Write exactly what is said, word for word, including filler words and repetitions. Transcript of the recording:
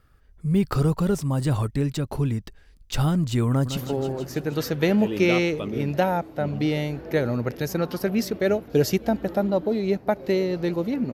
मी खरोखरच माझ्या हॉटेलच्या खोलीत छान जेवणाची O si entonces vemos El que D A P también. en D A P también, claro, no pertenece a nuestro servicio, pero, pero sí están prestando apoyo y es parte del gobierno.